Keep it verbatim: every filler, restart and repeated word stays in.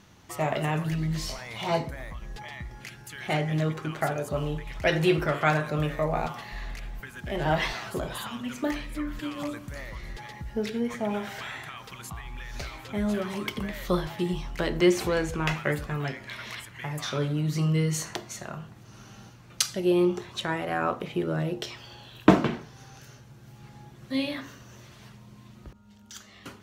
And I've used, had, had the No Poop product on me, or the DevaCurl product on me for a while. And I love how it makes my hair feel. It feels really soft and light and fluffy. But this was my first time like actually using this. So again, try it out if you like. But yeah.